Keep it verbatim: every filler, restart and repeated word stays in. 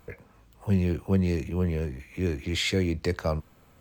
when you when you when you, you, you show your dick on